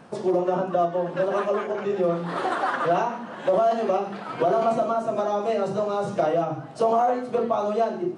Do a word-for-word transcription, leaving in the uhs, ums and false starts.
Kulang na handa ko. Nakakalungkot din yun. Yeah? Nakaya nyo ba? Walang masama sa marami as long as kaya. So ang R H Bell, paano yan?